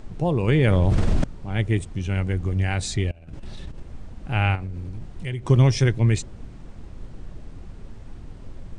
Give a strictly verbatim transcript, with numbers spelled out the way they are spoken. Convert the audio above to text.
Un po' lo ero, non è che bisogna vergognarsi a, a, a riconoscere come